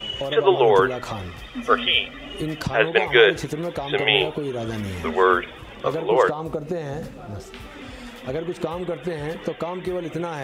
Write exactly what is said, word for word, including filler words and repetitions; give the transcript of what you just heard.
to the Lord, for he has been good to me. The word of the Lord. अगर कुछ काम करते हैं तो काम केवल इतना है